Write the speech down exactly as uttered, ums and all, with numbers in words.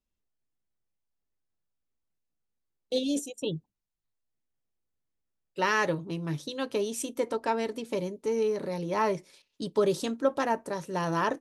Sí, sí, sí. Claro, me imagino que ahí sí te toca ver diferentes realidades. Y por ejemplo, para trasladarte